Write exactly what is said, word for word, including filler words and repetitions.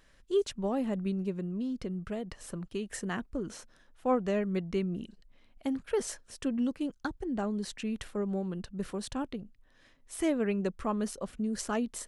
Each boy had been given meat and bread, some cakes and apples for their midday meal, and Chris stood looking up and down the street for a moment before starting, savoring the promise of new sights